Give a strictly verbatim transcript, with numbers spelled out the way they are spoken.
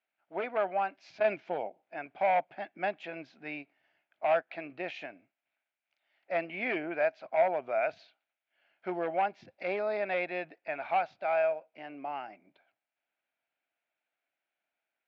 We were once sinful, and Paul mentions the our condition. And you, that's all of us, who were once alienated and hostile in mind.